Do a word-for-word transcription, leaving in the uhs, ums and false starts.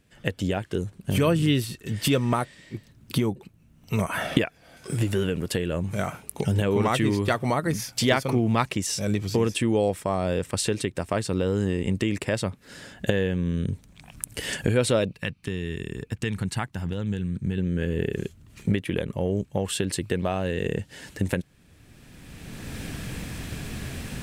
at de jagtede. Georges Giacomakis. Nej. Ja, vi ved, hvem du taler om. Ja. Han er otteogtyve... Giacomakis. Giacomakis. Ja, otteogtyve år fra, fra Celtic, der faktisk har lavet en del kasser. Øhm, jeg hører så, at, at, at den kontakt, der har været mellem, mellem Midtjylland og, og Celtic, den var... Den fandt